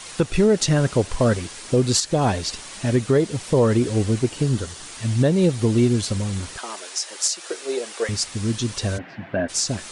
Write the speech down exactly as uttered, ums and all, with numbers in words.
The Puritanical party, though disguised, had a great authority over the kingdom, and many of the leaders among the Commons had secretly embraced the rigid tenets of that sect.